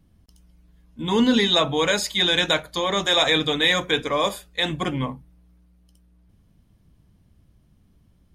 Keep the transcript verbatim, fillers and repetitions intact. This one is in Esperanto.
Nun li laboras kiel redaktoro de la eldonejo Petrov en Brno.